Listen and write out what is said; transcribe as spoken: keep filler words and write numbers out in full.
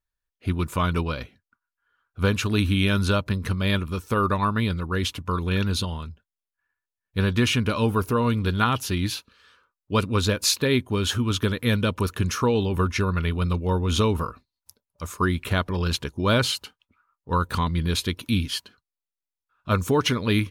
He would find a way. Eventually, he ends up in command of the Third Army, and the race to Berlin is on. In addition to overthrowing the Nazis, what was at stake was who was going to end up with control over Germany when the war was over, a free capitalistic West or a communistic East. Unfortunately,